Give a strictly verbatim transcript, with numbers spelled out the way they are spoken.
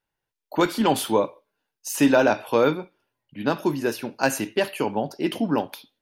Quoi qu'il en soit, c'est là la preuve d'une improvisation assez perturbante et troublante.